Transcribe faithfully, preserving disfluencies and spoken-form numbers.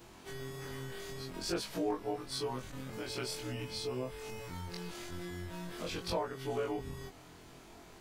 It says four moments, so this says three, so that's your target for level.